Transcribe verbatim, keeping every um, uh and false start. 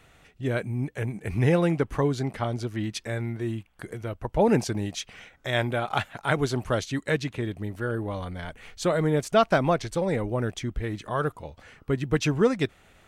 Yeah, n- and, and nailing the pros and cons of each and the the proponents in each. And uh, I, I was impressed. You educated me very well on that. So, I mean, it's not that much. It's only a one or two page article, but you, but you really get